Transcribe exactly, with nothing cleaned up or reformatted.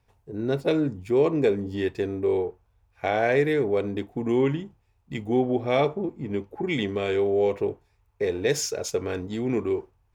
natal jongal jiyeten ɗo hayre wande kuɗoli ɗi gobu haako ina kurli mayo woto e less asaman ƴiwnuɗo